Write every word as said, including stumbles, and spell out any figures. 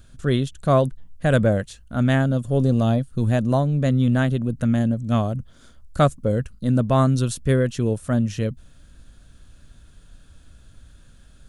priest called Hedebert, a man of holy life who had long been united with the men of God, Cuthbert, in the bonds of spiritual friendship.